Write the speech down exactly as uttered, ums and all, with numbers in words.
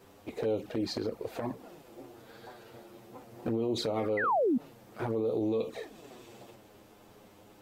your curved pieces up the front. And we'll also have a have a little look